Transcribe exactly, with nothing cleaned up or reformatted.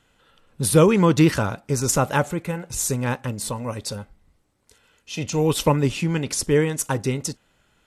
Zoe Modiga is a South African singer and songwriter. She draws from the human experience, identity,